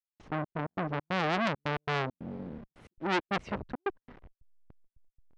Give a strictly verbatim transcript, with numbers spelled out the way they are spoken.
Et, et surtout,